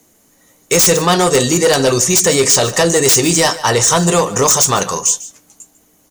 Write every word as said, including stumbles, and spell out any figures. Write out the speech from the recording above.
Es hermano del líder andalucista y exalcalde de Sevilla Alejandro Rojas Marcos.